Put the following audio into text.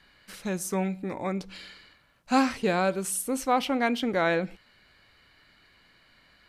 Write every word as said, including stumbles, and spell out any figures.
versunken und ach ja, das, das war schon ganz schön geil.